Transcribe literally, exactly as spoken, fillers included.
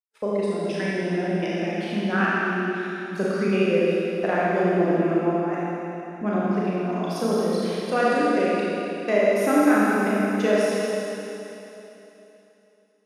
focused on training and learning it, that I cannot be the creative that I really wanna be on my when I'm clicking on all cylinders. So I do think that sometimes we can just